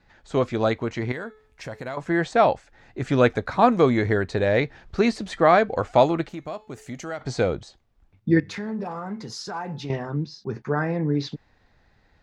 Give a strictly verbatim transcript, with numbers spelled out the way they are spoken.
So if you like what you hear, check it out for yourself. If you like the convo you hear today, please subscribe or follow to keep up with future episodes. You're turned on to Side Jams with Brian Reese.